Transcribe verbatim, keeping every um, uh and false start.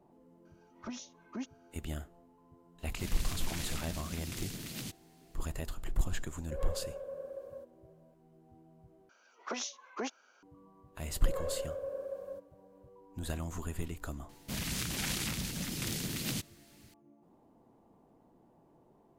Eh bien, la clé pour transformer ce rêve en réalité pourrait être plus proche que vous ne le pensez. À esprit conscient, nous allons vous révéler comment.